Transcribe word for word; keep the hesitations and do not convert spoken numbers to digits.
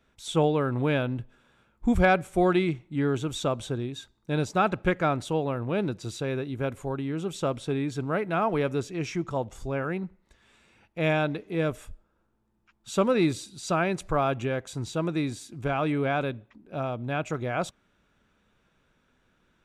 solar and wind, who've had forty years of subsidies. And it's not to pick on solar and wind, it's to say that you've had forty years of subsidies. And right now we have this issue called flaring. And if some of these science projects and some of these value-added uh, natural gas